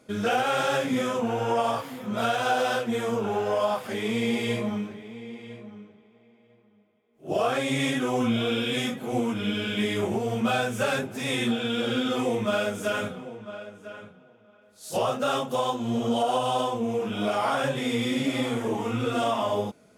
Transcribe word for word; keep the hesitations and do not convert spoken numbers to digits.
الله الرحمن الرحيم ويل لكل همزة لمزة صدق الله العلي العظيم.